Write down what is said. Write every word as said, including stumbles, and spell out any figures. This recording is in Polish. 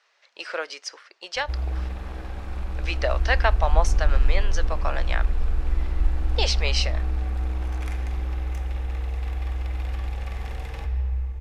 ich rodziców i dziadków. Wideoteka pomostem między pokoleniami. Nie śmiej się.